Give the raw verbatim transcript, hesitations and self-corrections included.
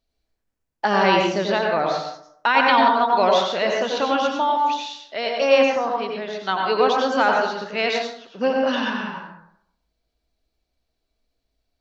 Ah, isso eu já gosto. Ai, não, não gosto. Essas são as mofes. É, é só horríveis. Não, eu gosto das asas, de resto.